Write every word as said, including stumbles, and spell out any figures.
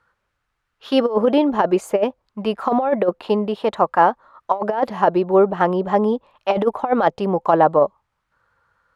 সি বহুদিন ভাবিছে দিখমৰ দক্ষিণ দিশে থকা অগাধ হাবিবোৰ ভাঙি ভাঙি এডোখৰ মাটি মোকলাব।